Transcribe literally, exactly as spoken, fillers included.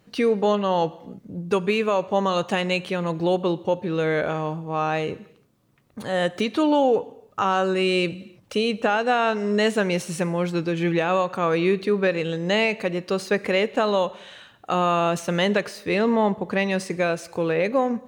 YouTube ono dobivao pomalo taj neki ono global popular ovaj, e, titulu, ali ti tada, ne znam jesi se možda doživljavao kao YouTuber ili ne, kad je to sve kretalo uh, sa Mendax filmom, pokrenio si ga s kolegom.